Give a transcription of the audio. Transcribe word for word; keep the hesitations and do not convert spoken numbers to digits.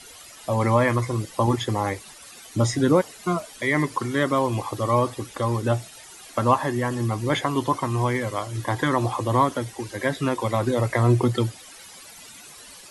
او روايه مثلا ما تطولش معايا. بس دلوقتي بقى ايام الكليه بقى والمحاضرات والجو ده، فالواحد يعني ما بيبقاش عنده طاقه ان هو يقرا. انت هتقرا محاضراتك وسكاشنك ولا هتقرا كمان كتب؟